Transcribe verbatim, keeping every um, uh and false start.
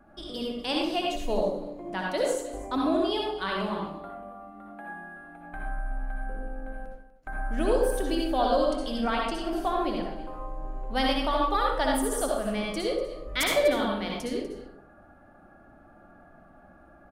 in N H four, that is ammonium ion. Rules to be followed in writing a formula. When a compound consists of a metal and a non-metal,